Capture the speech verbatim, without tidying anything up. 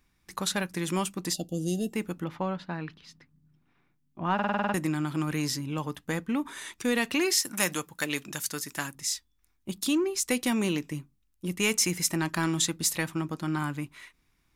Χαρακτηρισμός που της αποδίδεται η πεπλοφόρος άλκιστη. Ο Άρας δεν την αναγνωρίζει λόγω του πέπλου και ο Ηρακλής δεν του αποκαλύπτει την ταυτότητά της. Εκείνη στέκει αμίλητη, γιατί έτσι ήθιστε να κάνουν όσοι επιστρέφουν από τον Άδη.